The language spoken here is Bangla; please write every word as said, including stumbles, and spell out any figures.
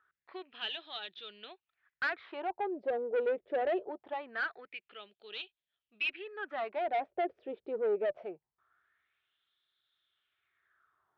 খুব ভালো হওয়ার জন্য আর সেরকম জঙ্গলের চড়াই উতরাই না অতিক্রম করে বিভিন্ন জায়গায় রাস্তার সৃষ্টি হয়ে গেছে।